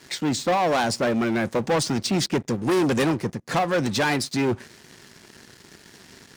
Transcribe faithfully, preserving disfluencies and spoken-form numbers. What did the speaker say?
We saw last night Monday Night Football, so the Chiefs get the win, but they don't get the cover. The Giants do.